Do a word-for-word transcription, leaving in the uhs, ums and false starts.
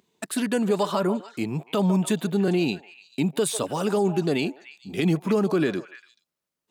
Tax return వ్యవహారం ఇంత ముంచెత్తుతుందని, ఇంత సవాలుగా ఉంటుందని నేనెప్పుడూ అనుకోలేదు.